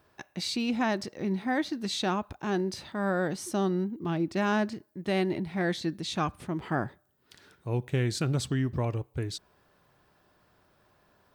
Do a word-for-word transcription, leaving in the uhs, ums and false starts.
she had inherited the shop, and her son, my dad, then inherited the shop from her. Okay, so and that's where you brought up, basically.